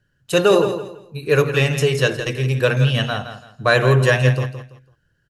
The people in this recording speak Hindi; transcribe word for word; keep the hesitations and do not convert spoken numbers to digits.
चलो एरोप्लेन से ही चलते हैं क्योंकि गर्मी है ना, बाय रोड जाएंगे तो